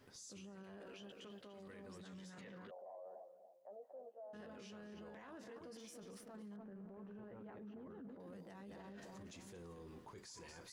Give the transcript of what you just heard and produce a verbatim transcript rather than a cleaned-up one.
že, že čo to znamená. Že práve preto sme sa dostali na ten bod, že ja už neviem povedať. Fujifilm, quick snaps.